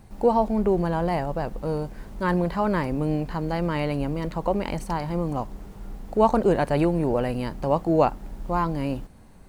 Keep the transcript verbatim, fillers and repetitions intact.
กูเขาคงดูมาแล้วแหละว่าแบบเอองานมึงเท่าไหนมึงทำได้ไหมอะไรเงี้ยไม่งั้นเขาก็ไม่แอสไซน์ให้มึงหรอกกูว่าคนอื่นอาจจะยุ่งอยู่อะไรเงี้ยแต่ว่ากูอะว่างไง